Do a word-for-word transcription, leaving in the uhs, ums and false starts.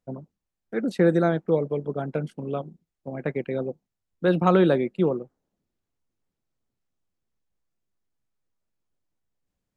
কেন? একটু ছেড়ে দিলাম, একটু অল্প অল্প গান টান শুনলাম, সময়টা কেটে গেল। বেশ ভালোই লাগে, কি বলো?